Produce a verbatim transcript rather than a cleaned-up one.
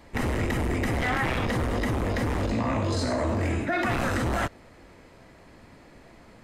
Models are only